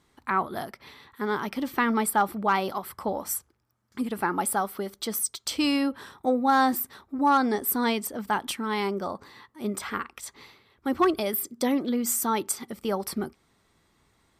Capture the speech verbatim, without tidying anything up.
outlook. And I could have found myself way off course. I could have found myself with just two, or worse, one sides of that triangle intact. My point is, don't lose sight of the ultimate.